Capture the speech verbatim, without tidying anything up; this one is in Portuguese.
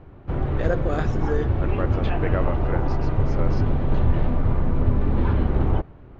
Era quartos, é. A quartos acho que pegava a França se passasse.